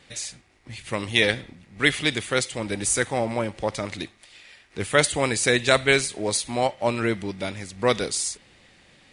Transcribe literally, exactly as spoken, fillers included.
from here. Briefly, the first one, then the second one more importantly. The first one, he said, Jabez was more honorable than his brothers.